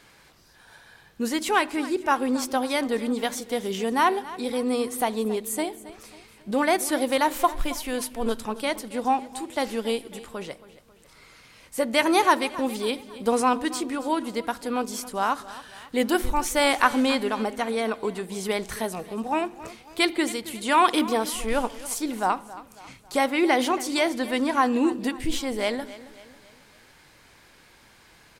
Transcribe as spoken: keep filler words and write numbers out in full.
Nous étions accueillis par une historienne de l'université régionale, Irénée Salieniece, dont l'aide se révéla fort précieuse pour notre enquête durant toute la durée du projet. Cette dernière avait convié, dans un petit bureau du département d'histoire, les deux Français armés de leur matériel audiovisuel très encombrant, quelques étudiants et bien sûr Sylva, qui avait eu la gentillesse de venir à nous depuis chez elle,